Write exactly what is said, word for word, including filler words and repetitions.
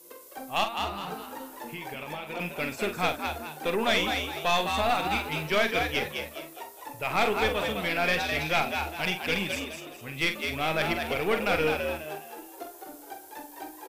ही गरमागरम कणसं खात तरुणाई पावसाळा अगदी एन्जॉय करते. दहा रुपये पासून मिळणाऱ्या शेंगा आणि कणीस म्हणजे कुणालाही परवडणार